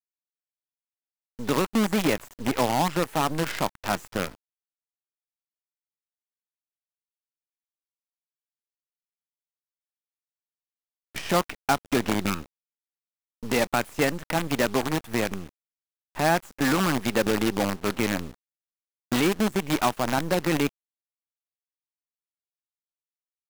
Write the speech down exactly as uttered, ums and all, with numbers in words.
Drücken Sie jetzt die orangefarbene Stopptaste. Schock abgegeben. Der Patient kann wieder berührt werden. Herz-Lungen-Wiederbelebung beginnen. Legen Sie die aufeinandergelegten